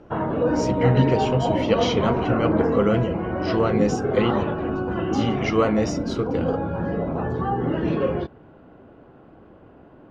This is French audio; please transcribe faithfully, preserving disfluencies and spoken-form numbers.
Ces publications se firent chez l'imprimeur de Cologne, Johannes Heil, dit Johannes Soter.